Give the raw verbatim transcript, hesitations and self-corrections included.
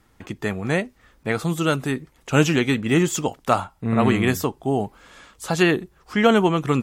있기 때문에 내가 선수들한테 전해줄 얘기를 미리 해줄 수가 없다라고 음. 얘기를 했었고 사실 훈련을 보면 그런